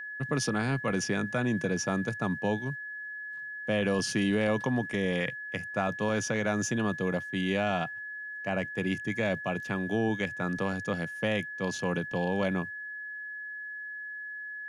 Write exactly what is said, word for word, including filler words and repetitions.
Los personajes me parecían tan interesantes tampoco, pero sí veo como que está toda esa gran cinematografía característica de Park Chan-wook, están todos estos efectos, sobre todo, bueno,